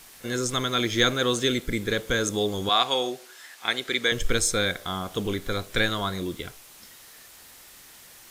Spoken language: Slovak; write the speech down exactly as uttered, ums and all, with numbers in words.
nezaznamenali žiadne rozdiely pri drepe s voľnou váhou, ani pri bench presse a to boli teda trénovaní ľudia.